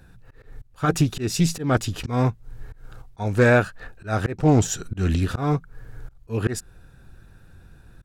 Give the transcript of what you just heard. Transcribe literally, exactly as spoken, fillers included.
pratiquée systématiquement envers la réponse de l'Iran au